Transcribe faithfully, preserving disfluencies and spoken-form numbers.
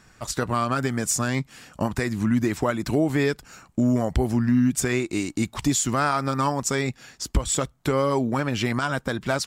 Parce que probablement des médecins ont peut-être voulu des fois aller trop vite ou ont pas voulu, tu sais, écouter souvent, ah non, non, tu sais, c'est pas ça que t'as, ou ouais, mais j'ai mal à telle place.